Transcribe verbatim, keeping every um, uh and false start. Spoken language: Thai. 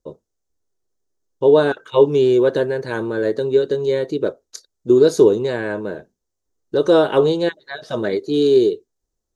เพราะว่าเขามีวัฒนธรรมอะไรตั้งเยอะตั้งแยะที่แบบดูแล้วสวยงามอ่ะแล้วก็เอาง่ายๆนะสมัยที่